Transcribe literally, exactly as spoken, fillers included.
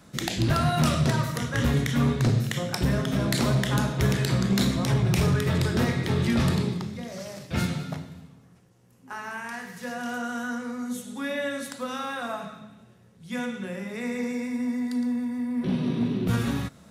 Your name.